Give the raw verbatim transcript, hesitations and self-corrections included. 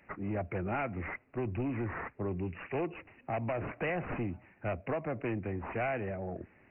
e apenados, produz esses produtos todos, abastece a própria penitenciária,